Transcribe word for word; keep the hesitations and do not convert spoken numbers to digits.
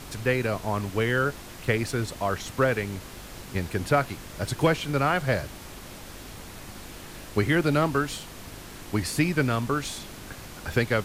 data on where cases are spreading in Kentucky? That's a question that I've had. We hear the numbers. We see the numbers. I think I've